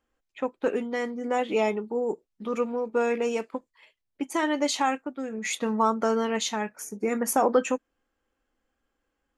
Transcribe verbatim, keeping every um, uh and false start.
Çok da ünlendiler. Yani bu durumu böyle yapıp bir tane de şarkı duymuştum, Vandanara şarkısı diye. Mesela o da çok